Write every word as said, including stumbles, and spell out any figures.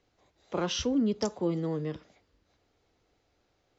прошу не такой номер